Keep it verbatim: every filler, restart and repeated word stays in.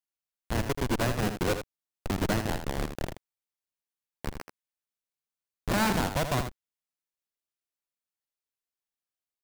ถ้าหากว่าตอน